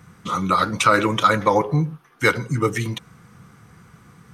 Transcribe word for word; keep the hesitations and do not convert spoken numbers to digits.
Anlagenteile und Einbauten werden überwiegend